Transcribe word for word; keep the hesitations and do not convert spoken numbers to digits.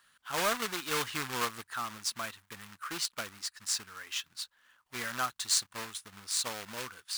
However the ill humor of the Commons might have been increased by these considerations, we are not to suppose them the sole motives.